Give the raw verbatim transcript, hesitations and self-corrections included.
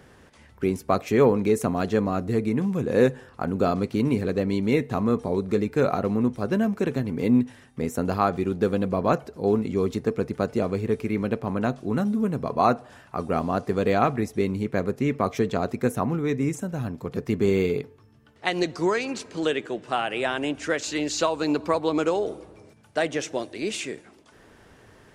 Greens පක්ෂය ඔවුන්ගේ සමාජ මාධ්‍ය ගිණුම්වල අනුගාමකින් ඉහළ දැමීමේ තම පෞද්ගලික අරමුණු පදනම් කර ගනිමින් මේ සඳහා විරුද්ධ වන බවත් ඔවුන් යෝජිත ප්‍රතිපත්ති අවහිර කිරීමට පමණක් උනන්දු වන බවත් අග්‍රාමාත්‍යවරයා බ්‍රිස්බේන්හි පැවති පක්ෂ ජාතික සමුළුවේදී සඳහන් කොට තිබේ. And the Greens political party aren't interested in solving the problem at all. They just want the issue.